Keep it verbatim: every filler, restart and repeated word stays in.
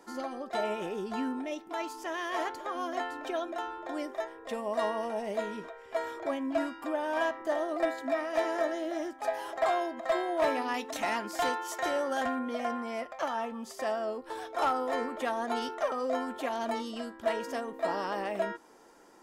all day. You make my sad heart jump with joy when you grab those mallets. Oh boy, I can't sit still a minute. I'm so, oh Johnny, oh Johnny, you play so fine.